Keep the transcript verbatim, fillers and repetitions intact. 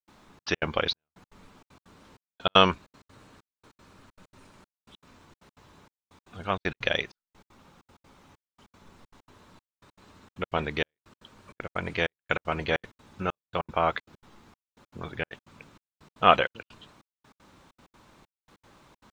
damn place. Um, I can't see the gate. Gotta find the gate. Gotta find the gate. Gotta find the gate. No, don't park. Where's the gate? Ah, oh, there it is.